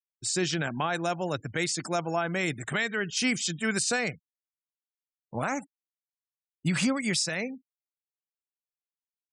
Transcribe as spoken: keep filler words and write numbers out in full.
decision at my level, at the basic level I made. The commander-in-chief should do the same. What? You hear what you're saying?